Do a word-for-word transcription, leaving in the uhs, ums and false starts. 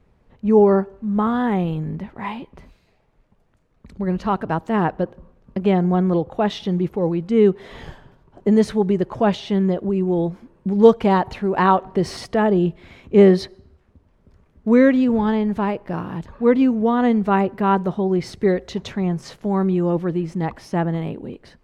Your mind, right? We're going to talk about that, but again, one little question before we do, and this will be the question that we will look at throughout this study, is where do you want to invite God? Where do you want to invite God, the Holy Spirit, to transform you over these next seven and eight weeks?